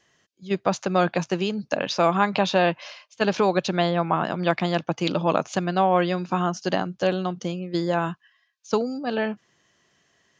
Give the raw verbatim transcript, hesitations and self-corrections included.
djupaste, mörkaste vinter. Så han kanske ställer frågor till mig om, om jag kan hjälpa till att hålla ett seminarium för hans studenter eller någonting via Zoom eller